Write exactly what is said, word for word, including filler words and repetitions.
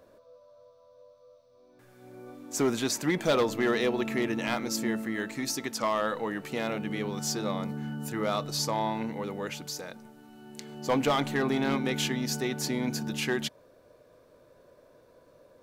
So with just three pedals, we were able to create an atmosphere for your acoustic guitar or your piano to be able to sit on throughout the song or the worship set. So I'm John Carolino. Make sure you stay tuned to the church